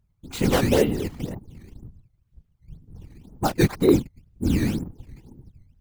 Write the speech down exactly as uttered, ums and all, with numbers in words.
一番大事ですね。まあ、そして、うん。